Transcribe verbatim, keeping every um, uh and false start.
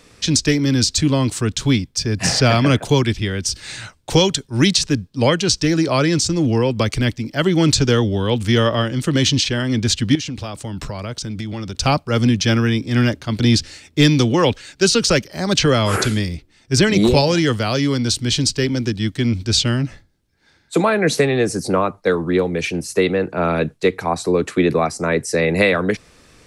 statement is too long for a tweet. It's uh, I'm going to quote it here. It's, quote, reach the largest daily audience in the world by connecting everyone to their world via our information sharing and distribution platform products and be one of the top revenue generating internet companies in the world. This looks like amateur hour to me. Is there any yeah. quality or value in this mission statement that you can discern? So my understanding is it's not their real mission statement. Uh, Dick Costolo tweeted last night saying, hey, our mission